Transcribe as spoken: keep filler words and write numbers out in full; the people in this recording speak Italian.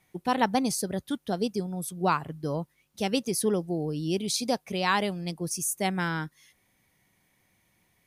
parla bene e soprattutto avete uno sguardo che avete solo voi e riuscite a creare un ecosistema